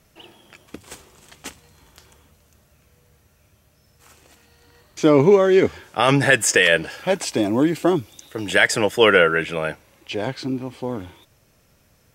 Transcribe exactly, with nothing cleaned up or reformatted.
So who are you? I'm Headstand. Headstand, where are you from? From Jacksonville, Florida originally. Jacksonville, Florida.